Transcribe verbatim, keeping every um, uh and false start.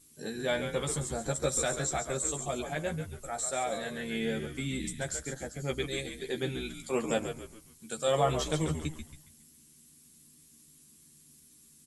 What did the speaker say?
يعني انت مثلا هتفطر الساعه تسعة كده الصبح ولا حاجه، تفطر على الساعه يعني يبقى في سناكس كده خفيفه بين ايه بين الفطار والغدا. انت طبعا مش هتاكل كتير.